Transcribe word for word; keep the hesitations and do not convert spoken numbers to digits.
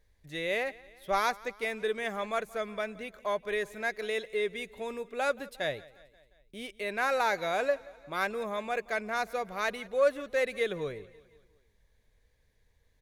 जे स्वास्थ्य केन्द्रमे हमर सम्बन्धीक ऑपरेशनक लेल एबी खून उपलब्ध छैक। ई एना लागल मानू हमर कन्हासँ भारी बोझ उतरि गेल होय।